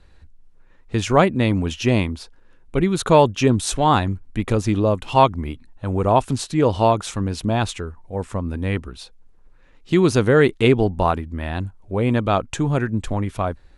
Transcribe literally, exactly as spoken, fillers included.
His right name was James, but he was called Jim Swime because he loved hog meat and would often steal hogs from his master or from the neighbors. He was a very able-bodied man, weighing about two hundred twenty-five pounds.